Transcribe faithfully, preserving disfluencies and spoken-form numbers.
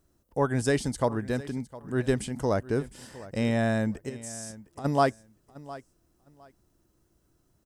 organization is called Redemption Redemption Collective, and it's unlike unlike